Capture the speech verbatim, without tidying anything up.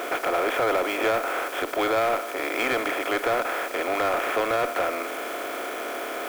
a la dehesa de la villa se pueda eh, ir en bicicleta en una zona tan